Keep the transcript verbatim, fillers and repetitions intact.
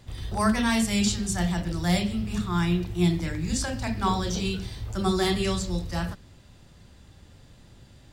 Organizations that have been lagging behind in their use of technology, the millennials will definitely